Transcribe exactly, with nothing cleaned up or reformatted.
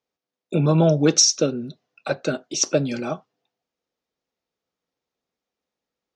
Au moment où Wheatstone atteint Hispaniola.